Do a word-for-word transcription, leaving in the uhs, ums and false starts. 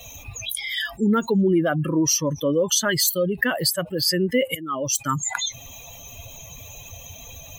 Una comunidad ruso-ortodoxa histórica está presente en Aosta.